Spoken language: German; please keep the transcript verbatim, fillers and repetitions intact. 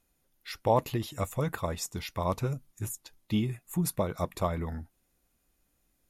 Sportlich erfolgreichste Sparte ist die Fußballabteilung.